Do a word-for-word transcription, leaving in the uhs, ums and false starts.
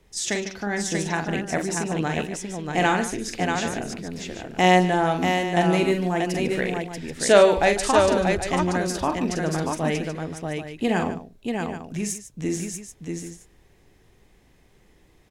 strange occurrences happening every single night, every single night, and honestly, it was and honestly, the shit out of them. And um, and and they didn't like to be afraid. So I talked to them, and when I was talking to them, I was like, I was like, you know, you know, these these these.